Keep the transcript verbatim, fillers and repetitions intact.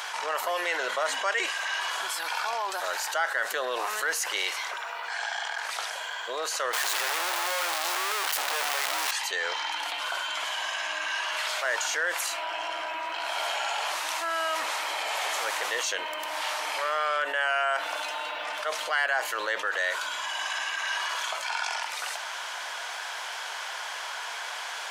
You want to follow me into the bus, buddy? It's so cold. Oh, it's darker. I'm feeling a little frisky. A little sore because we're a little more than we're used to. Quiet shirts. Um, for the condition. Oh, nah. No plaid after Labor Day.